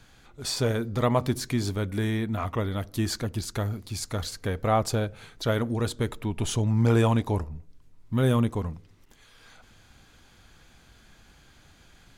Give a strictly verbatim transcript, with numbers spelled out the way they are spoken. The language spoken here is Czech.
se dramaticky zvedly náklady na tisk a tiska, tiskařské práce. Třeba jenom u Respektu to jsou miliony korun. Miliony korun.